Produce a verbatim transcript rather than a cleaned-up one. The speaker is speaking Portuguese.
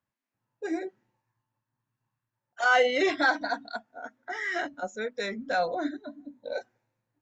Aí, acertei então.